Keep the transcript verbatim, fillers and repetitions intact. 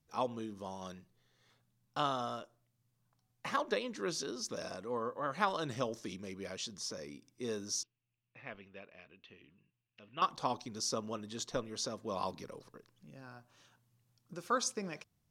I'll move on. Uh, how dangerous is that, or or how unhealthy, maybe I should say, is having that attitude of not talking to someone and just telling yourself, well, I'll get over it? Yeah. The first thing that